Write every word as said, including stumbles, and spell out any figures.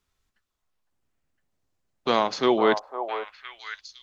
对啊，所以我也